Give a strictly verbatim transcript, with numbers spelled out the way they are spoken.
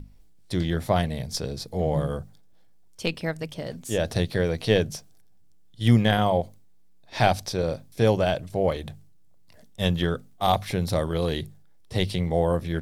do your finances or take care of the kids. Yeah, take care of the kids. You now have to fill that void, and your options are really taking more of your